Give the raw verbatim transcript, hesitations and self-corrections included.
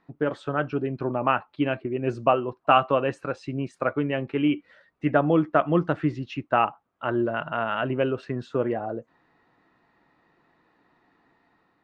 un personaggio dentro una macchina che viene sballottato a destra e a sinistra, quindi anche lì ti dà molta, molta fisicità al, a, a livello sensoriale.